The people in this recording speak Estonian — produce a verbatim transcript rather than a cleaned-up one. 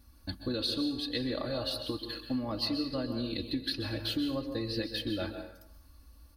kuidas Zoos eri ajastud omavahel siduda nii, et üks läheks sujuvalt teiseks üle.